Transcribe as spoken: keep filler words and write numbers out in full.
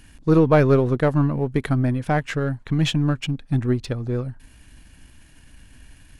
Little by little, the government will become manufacturer, commission merchant, and retail dealer.